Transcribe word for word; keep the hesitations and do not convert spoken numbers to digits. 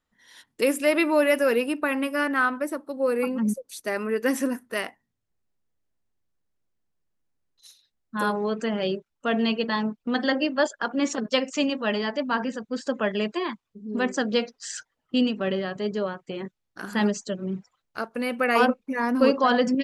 तो इसलिए भी बोरियत हो रही है कि पढ़ने का नाम पे सबको बोरिंग सोचता है, मुझे तो ऐसा लगता है। हाँ तो वो तो है ही। पढ़ने के टाइम मतलब कि बस अपने सब्जेक्ट से ही नहीं पढ़े जाते, बाकी सब कुछ तो पढ़ लेते हैं। बट हम्म, सब्जेक्ट्स ही नहीं पढ़े जाते जो आते हैं हाँ, सेमेस्टर में। अपने पढ़ाई और में ध्यान कोई होता है। कॉलेज में